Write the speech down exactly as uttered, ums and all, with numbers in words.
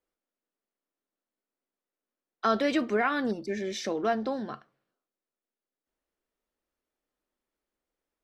啊，对，就不让你就是手乱动嘛。